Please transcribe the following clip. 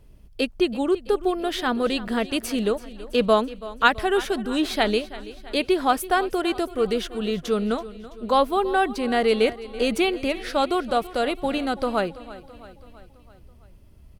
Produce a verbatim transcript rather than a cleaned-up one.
একটি গুরুত্বপূর্ণ সামরিক ঘাঁটি ছিল এবং আঠারোশো দুই সালে এটি হস্তান্তরিত প্রদেশগুলির জন্য গভর্নর জেনারেলের এজেন্টের সদর দফতরে পরিণত হয়।